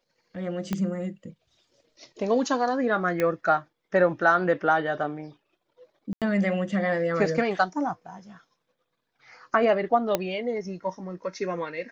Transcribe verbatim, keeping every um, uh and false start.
Había muchísima gente. Tengo muchas ganas de ir a Mallorca, pero en plan de playa también. Yo también tengo mucha ganas de ir a Sí, es que me Mallorca. encanta la playa. Ay, a ver cuándo vienes y cogemos el coche y vamos a Nerja.